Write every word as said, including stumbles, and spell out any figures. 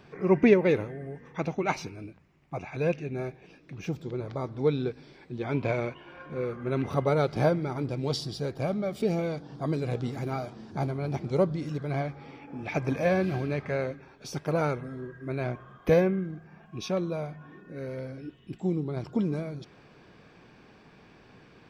أوروبية وغيرها، وحتى أقول أحسن أنا بعض الحالات، لأن كما شفتوا من بعض الدول اللي عندها من مخابرات هامة، عندها مؤسسات هامة فيها أعمال إرهابية. احنا احنا نحمد ربي اللي منها لحد الآن هناك استقرار منها تام، إن شاء الله نكونوا منها كلنا